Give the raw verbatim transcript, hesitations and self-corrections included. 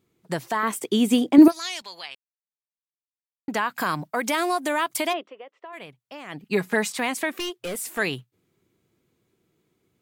The fast, easy, and reliable way. Dot com or download their app today to get started. And your first transfer fee is free.